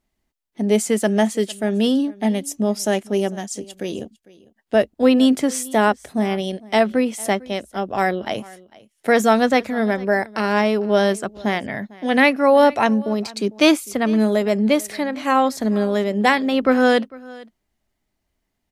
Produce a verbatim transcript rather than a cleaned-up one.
And this is a message for me, and it's most likely a message for you. But we need to stop planning every second of our life. For as long as I can remember, I was a planner. When I grow up, I'm going to do this, and I'm going to live in this kind of house, and I'm going to live in that neighborhood.